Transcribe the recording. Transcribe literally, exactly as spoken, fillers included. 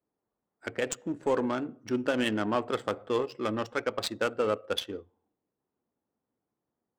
Aquests conformen, juntament amb altres factors, la nostra capacitat d'adaptació.